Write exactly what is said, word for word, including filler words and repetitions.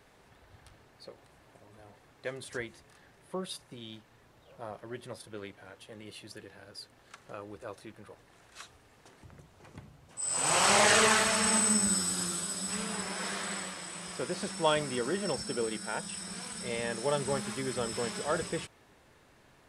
So I'll now demonstrate first the uh, original stability patch and the issues that it has uh, with altitude control. So this is flying the original stability patch, and what I'm going to do is I'm going to artificially